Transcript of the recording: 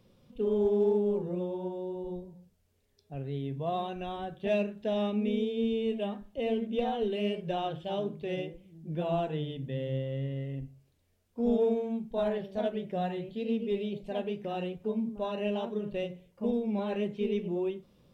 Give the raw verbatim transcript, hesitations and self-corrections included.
Turo. Arriva certa mira el viale da saute garibe. Compare strabicare, ciribiri strabicare, compare la brute, cum mare ciribui.